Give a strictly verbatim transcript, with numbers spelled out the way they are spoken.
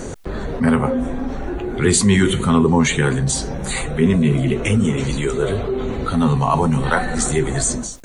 Merhaba. Resmi YouTube kanalıma hoş geldiniz. Benimle ilgili en yeni videoları kanalıma abone olarak izleyebilirsiniz.